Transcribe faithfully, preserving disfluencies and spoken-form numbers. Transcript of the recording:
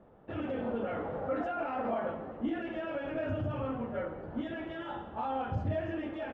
చెప్తున్నాడు ప్రచార ఆర్భాటం ఈయనకైనా వెంకటేశ్వర స్వామి అనుకుంటాడు ఈయనకైనా ఆ స్టేజ్